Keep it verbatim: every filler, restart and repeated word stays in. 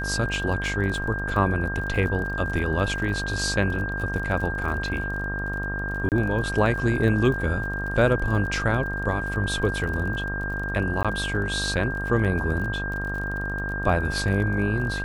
such luxuries were common at the table of the illustrious descendant of the Cavalcanti, who most likely in Lucca fed upon trout brought from Switzerland and lobsters sent from England. By the same means